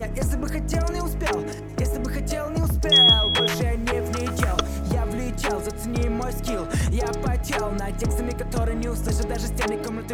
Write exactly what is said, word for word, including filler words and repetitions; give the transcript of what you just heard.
Если бы хотел, не успел, если бы хотел, не успел. Больше я не влетел, я влетел, зацени мой скилл. Я потел над текстами, которые не услышат даже стены комнаты.